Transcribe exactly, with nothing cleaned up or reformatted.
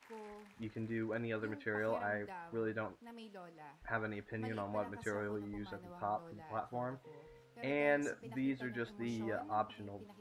you can do any other material. I really don't have any opinion on what material you use at the top of the platform. And these are just the uh, optional